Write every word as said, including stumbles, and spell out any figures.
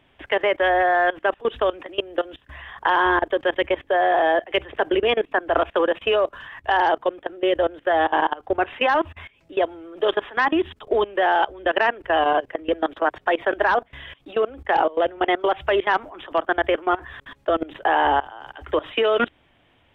casetes de fusta on tenim doncs, uh, tots aquesta, aquests establiments, tant de restauració uh, com també doncs, de comercials, i amb dos escenaris, un de, un de gran, que, que en diem doncs, l'espai central, i un que l'anomenem l'espai jam, on se porten a terme doncs, uh, actuacions,